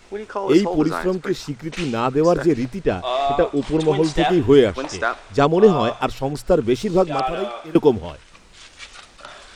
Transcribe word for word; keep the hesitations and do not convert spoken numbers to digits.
এই পরিশ্রমকে স্বীকৃতি না দেওয়ার যে রীতিটা, এটা উপর মহল থেকেই হয়ে আসছে, যা মনে হয় আর সংস্থার বেশিরভাগ মাথায় এরকম হয়।